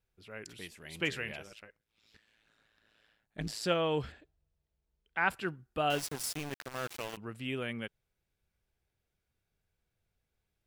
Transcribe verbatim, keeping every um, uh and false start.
right? Space Ranger. Space Ranger, yes. That's right. And so after Buzz has seen the commercial revealing that